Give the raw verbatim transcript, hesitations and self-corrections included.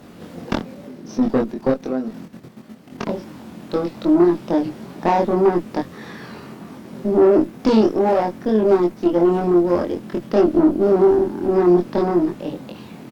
cincuenta y cuatro años. Esto mata, caro mata. Ti ua kulma chiga nyamuore, que tem una matanana.